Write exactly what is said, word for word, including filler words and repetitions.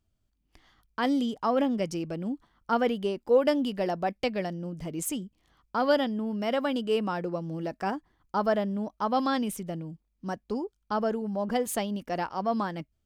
ಅಲ್ಲಿ ಔರಂಗಜೇಬನು ಅವರಿಗೆ ಕೋಡಂಗಿಗಳ ಬಟ್ಟೆಗಳನ್ನು ಧರಿಸಿ, ಅವರನ್ನು ಮೆರವಣಿಗೆ ಮಾಡುವ ಮೂಲಕ ಅವರನ್ನು ಅವಮಾನಿಸಿದನು ಮತ್ತು ಅವರು ಮೊಘಲ್ ಸೈನಿಕರ ಅವಮಾನಕ್ಕೆ